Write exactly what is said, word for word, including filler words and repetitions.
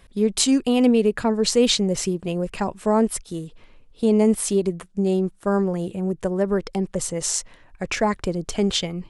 Your too animated conversation this evening with Count Vronsky," he enunciated the name firmly and with deliberate emphasis, attracted attention.